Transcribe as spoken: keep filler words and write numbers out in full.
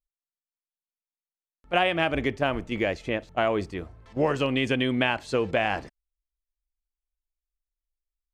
But I am having a good time with you guys, champs. I always do. Warzone needs a new map so bad.